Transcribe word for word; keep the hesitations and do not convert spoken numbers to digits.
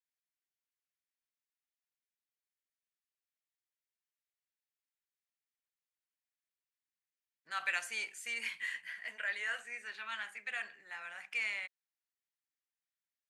No, pero sí, sí, en realidad sí se llaman así, pero la verdad es que